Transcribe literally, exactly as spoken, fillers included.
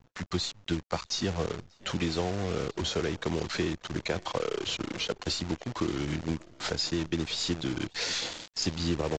plus possible de partir euh, tous les ans euh, au soleil comme on le fait tous les quatre. Euh, J'apprécie beaucoup que vous me fassiez bénéficier de ces billets vraiment